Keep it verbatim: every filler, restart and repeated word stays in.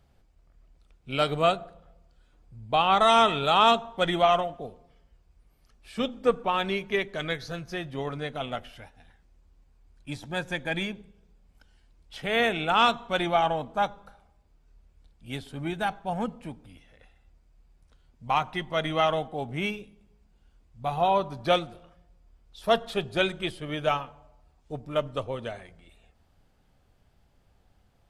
लगभग बारह लाख परिवारों को शुद्ध पानी के कनेक्शन से जोड़ने का लक्ष्य है। इसमें से करीब छह लाख परिवारों तक ये सुविधा पहुंच चुकी है। बाकी परिवारों को भी बहुत जल्द स्वच्छ जल की सुविधा उपलब्ध हो जाएगी।